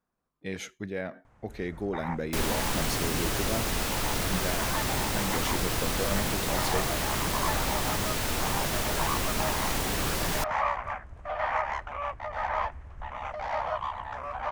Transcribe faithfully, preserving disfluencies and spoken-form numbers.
és ugye oké, okay, Golangbe írva nem szólódókban, de meggyorsított a folyamatot az, hogy